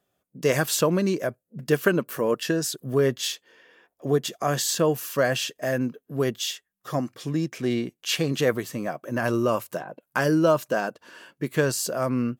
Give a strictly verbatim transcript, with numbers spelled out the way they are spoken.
they have so many uh, different approaches, which which are so fresh and which completely change everything up. And I love that. I love that because um,